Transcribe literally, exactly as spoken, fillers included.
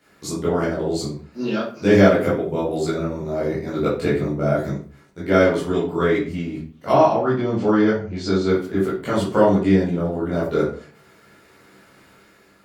the door handles, and yep. they had a couple bubbles in them, and I ended up taking them back. And the guy was real great. He, oh, I'll redo them for you. He says, if, if it comes a problem again, you know, we're going to have to